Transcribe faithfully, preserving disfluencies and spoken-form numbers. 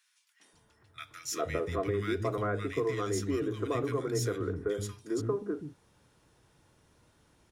Natal සමයේදී පනවාඇති corona නීතිය ලෙස අනුගමනය කරන ලෙස නිව් සවුත්